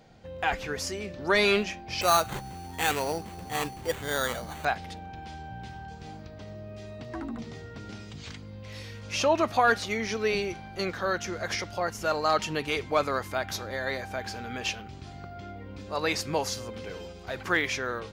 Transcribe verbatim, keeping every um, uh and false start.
accuracy, range, shock, ammo, and ethereal effect. Shoulder parts usually incur two extra parts that allow to negate weather effects or area effects in a mission. Well, at least most of them do. I'm pretty sure